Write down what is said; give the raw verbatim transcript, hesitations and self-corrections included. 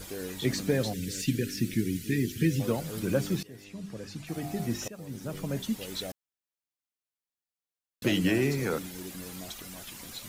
expert en cybersécurité et président de l'Association pour la sécurité des services informatiques. Payé.